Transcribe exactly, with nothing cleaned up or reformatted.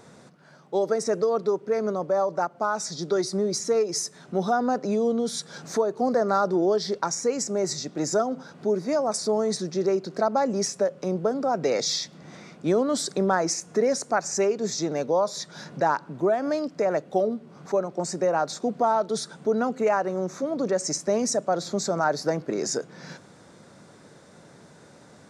O vencedor do Prêmio Nobel da Paz de dois mil e seis, Muhammad Yunus, foi condenado hoje a seis meses de prisão por violações do direito trabalhista em Bangladesh. Yunus e mais três parceiros de negócio da Grameen Telecom foram considerados culpados por não criarem um fundo de assistência para os funcionários da empresa.